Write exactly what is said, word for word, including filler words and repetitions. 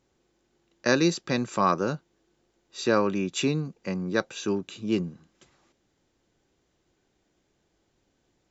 Alice Pennefather, Siow Lee Chin and Yap Su Yin